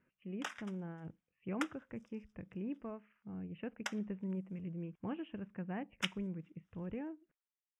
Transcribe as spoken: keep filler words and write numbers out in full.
стилистом на съемках каких-то, клипов, еще с какими-то знаменитыми людьми. Можешь рассказать какую-нибудь историю